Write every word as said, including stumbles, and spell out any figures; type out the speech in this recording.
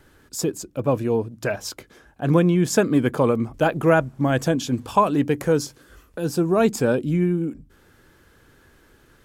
sits above your desk. And when you sent me the column, that grabbed my attention, partly because as a writer, you